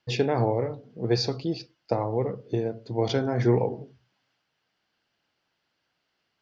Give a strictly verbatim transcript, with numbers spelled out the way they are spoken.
Většina hor Vysokých Taur je tvořena žulou.